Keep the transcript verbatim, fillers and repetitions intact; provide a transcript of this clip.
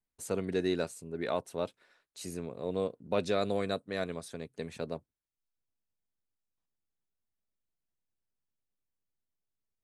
Tasarım bile değil aslında, bir at var. Çizim, onu bacağını oynatmaya animasyon eklemiş adam.